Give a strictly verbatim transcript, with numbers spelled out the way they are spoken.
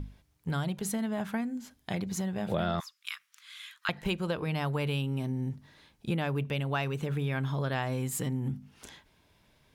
ninety percent of our friends, eighty percent of our wow. friends. Yeah. Like people that were in our wedding and, you know, we'd been away with every year on holidays and